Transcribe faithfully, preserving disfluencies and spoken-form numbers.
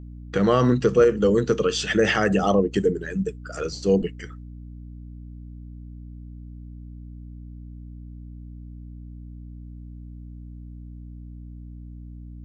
تمام. انت طيب لو انت ترشح لي حاجة عربي كده من عندك على ذوقك كده.